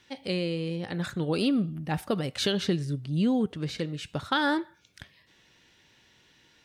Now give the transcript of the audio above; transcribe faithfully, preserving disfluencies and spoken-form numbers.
אנחנו רואים דווקא בהקשר של זוגיות ושל משפחה,